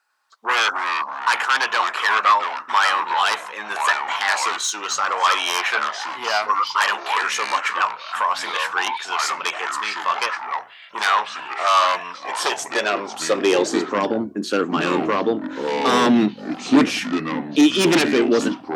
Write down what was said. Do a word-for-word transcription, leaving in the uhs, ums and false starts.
where I kind of don't care about my own life in the that passive suicidal ideation. Yeah. I don't care so much about crossing the street because if somebody hits me, fuck it. You know, um, it's, it's then I'm somebody else's problem instead of my own problem. Um, which even if it wasn't